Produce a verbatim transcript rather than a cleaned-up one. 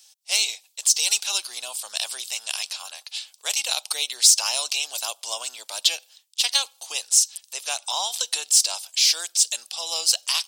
Hey, it's Danny Pellegrino from Everything Iconic. Ready to upgrade your style game without blowing your budget? Check out Quince. They've got all the good stuff, shirts and polos,